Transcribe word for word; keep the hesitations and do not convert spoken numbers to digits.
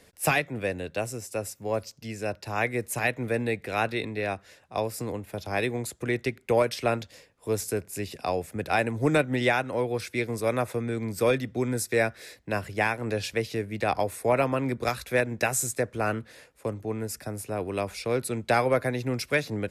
Zeitenwende, das ist das Wort dieser Tage. Zeitenwende gerade in der Außen- und Verteidigungspolitik. Deutschland rüstet sich auf. Mit einem hundert Milliarden Euro schweren Sondervermögen soll die Bundeswehr nach Jahren der Schwäche wieder auf Vordermann gebracht werden. Das ist der Plan von Bundeskanzler Olaf Scholz. Und darüber kann ich nun sprechen mit